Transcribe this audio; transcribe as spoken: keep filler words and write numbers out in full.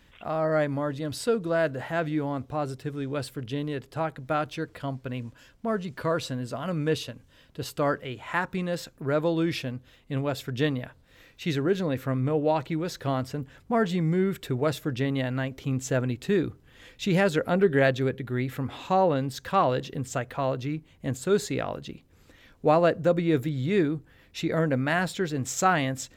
All right, Margie, I'm so glad to have you on Positively West Virginia to talk about your company. Margie Carson is on a mission to start a happiness revolution in West Virginia. She's originally from Milwaukee, Wisconsin. Margie moved to West Virginia in nineteen seventy-two. She has her undergraduate degree from Hollins College in psychology and sociology. While at W V U, she earned a master's in science